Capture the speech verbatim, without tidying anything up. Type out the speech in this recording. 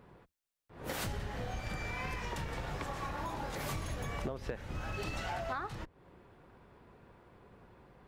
నమస్తే.